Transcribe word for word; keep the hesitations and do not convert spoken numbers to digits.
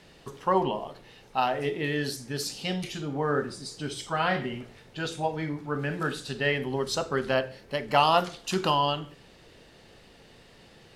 Prologue. Uh, it, it is this hymn to the Word. It's, it's describing just what we remembered today in the Lord's Supper, that, that God took on